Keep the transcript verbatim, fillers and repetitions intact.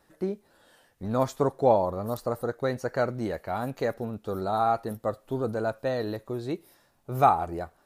il nostro cuore, la nostra frequenza cardiaca, anche appunto la temperatura della pelle, così varia.